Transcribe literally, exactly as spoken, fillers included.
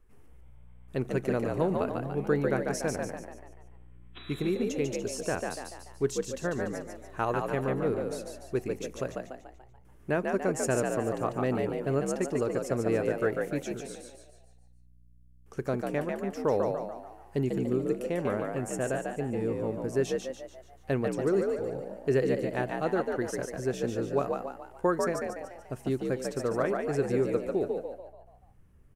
And clicking on the home button will bring you back to center. You can even change the steps, which determines how the camera moves with each click. Now click on Setup from the top menu, and let's take a look at some of the other great features. Click on Camera Control, and you can move the camera and set up a new home position. And what's really cool is that you can add other preset positions as well. For example, a few clicks to the right is a view of the pool.